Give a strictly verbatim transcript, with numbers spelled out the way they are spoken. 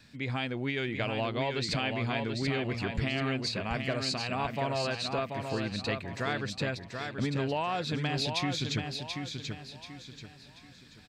behind the wheel. You got to log all this time behind the wheel with your parents, and I've got to sign off on all that stuff before you even take your driver's test. I mean, the laws in Massachusetts are